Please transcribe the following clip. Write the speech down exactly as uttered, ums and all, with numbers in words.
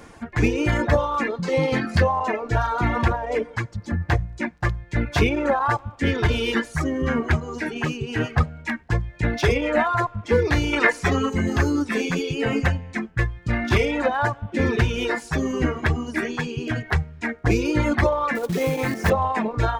We're gonna dance all night. Cheer up, you little Susie. Cheer up, you little Susie. Cheer up, you little Susie. We're gonna dance all night.